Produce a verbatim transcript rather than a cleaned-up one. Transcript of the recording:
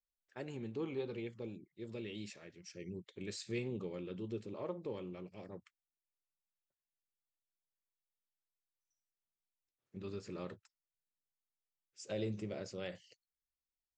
انهي من دول اللي يقدر يفضل يفضل يعيش عادي مش هيموت؟ الاسفنج ولا دودة الارض ولا العقرب؟ دودة الارض. اسألي انت بقى سؤال.